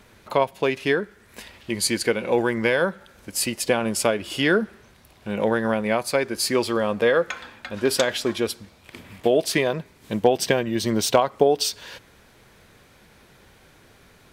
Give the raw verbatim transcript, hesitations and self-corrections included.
Off plate here. You can see it's got an O-ring there that seats down inside here, and an O-ring around the outside that seals around there. And this actually just bolts in and bolts down using the stock bolts.